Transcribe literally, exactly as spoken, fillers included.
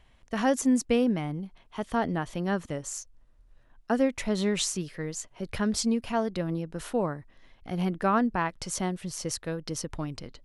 The Hudson's Bay men had thought nothing of this. Other treasure-seekers had come to New Caledonia before and had gone back to San Francisco disappointed.